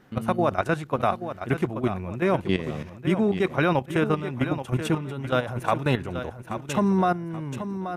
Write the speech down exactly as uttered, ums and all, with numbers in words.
사고가 낮아질 거다 이렇게 보고 있는 건데요. 예. 미국의 관련 업체에서는 미국 전체 운전자의 한 사분의 일 정도, 천만